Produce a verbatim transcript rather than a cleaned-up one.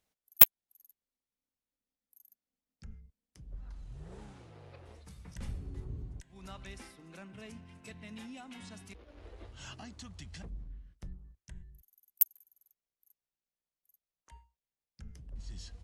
Una vez un gran rey que tenía muchas tierras. I took the classes.